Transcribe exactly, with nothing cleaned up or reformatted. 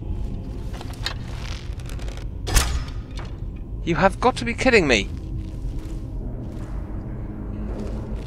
You have got to be kidding me!